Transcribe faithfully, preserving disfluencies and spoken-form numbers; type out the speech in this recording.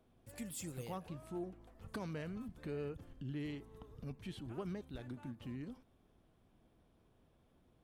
culturelle. Je crois qu'il faut quand même que les, on puisse remettre l'agriculture